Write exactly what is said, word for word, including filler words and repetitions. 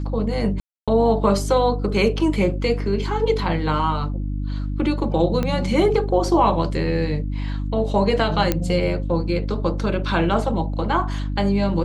코는 어, 벌써 그 베이킹 될 때 그 향이 달라. 그리고 먹으면 되게 고소하거든. 어, 거기다가 이제 거기에 또 버터를 발라서 먹거나 아니면 뭐